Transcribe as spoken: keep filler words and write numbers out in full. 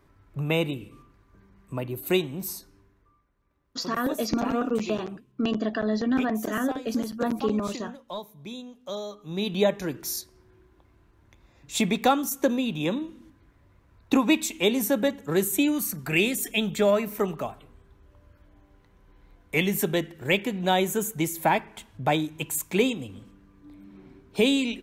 Mary, my dear friends, el dorsal és marró rogenc, mentre que la zona ventral és més blanquinosa. Of being a mediatrix. She becomes the medium through which Elizabeth receives grace and joy from God. Elizabeth recognizes this fact by exclaiming, "Hail,